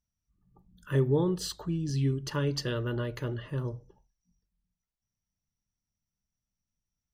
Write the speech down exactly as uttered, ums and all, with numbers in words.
I won't squeeze you tighter than I can help.